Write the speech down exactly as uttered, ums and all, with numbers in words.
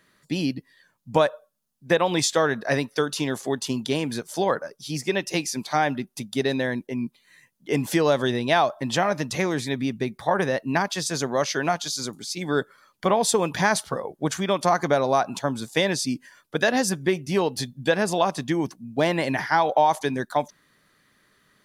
speed, but that only started, I think, thirteen or fourteen games at Florida. He's going to take some time to, to get in there and, and and feel everything out. And Jonathan Taylor is going to be a big part of that, not just as a rusher, not just as a receiver, but also in pass pro, which we don't talk about a lot in terms of fantasy, but that has a big deal to, that has a lot to do with when and how often they're comfortable